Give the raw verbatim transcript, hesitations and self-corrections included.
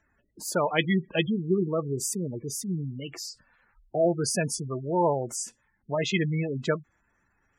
So I do I do really love this scene. Like, this scene makes all the sense of the world. Why she'd immediately jump